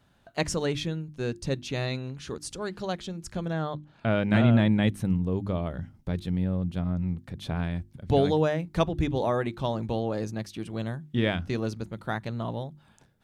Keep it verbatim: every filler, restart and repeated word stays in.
Exhalation, the Ted Chiang short story collection that's coming out. Uh, ninety-nine uh, Nights in Logar by Jamil John Kachai. Bolaway. A like couple people already calling Bolaway as next year's winner. Yeah. The Elizabeth McCracken novel.